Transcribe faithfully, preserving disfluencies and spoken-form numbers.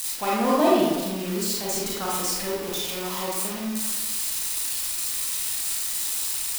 One more way you can use as you took off this coat which Cheryl had for him.